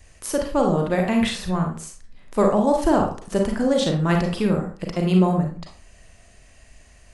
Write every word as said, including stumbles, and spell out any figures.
That followed were anxious ones, for all felt that a collision might occur at any moment.